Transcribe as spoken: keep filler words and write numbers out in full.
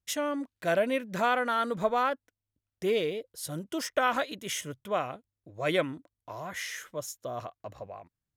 तेषां करनिर्धारणानुभवात् ते सन्तुष्टाः इति श्रुत्वा वयम् आश्वस्ताः अभवाम।